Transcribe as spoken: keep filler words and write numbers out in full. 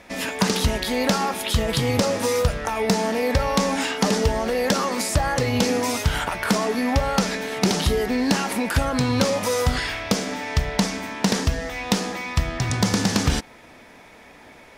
I can't get off, can't get over. I want it all, I want it all inside of you. I call you up, you're getting out from coming over.